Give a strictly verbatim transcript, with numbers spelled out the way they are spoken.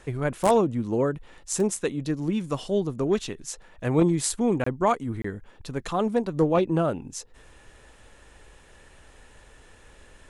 who had followed you, Lord, since that you did leave the hold of the witches, and when you swooned I brought you here, to the convent of the White Nuns.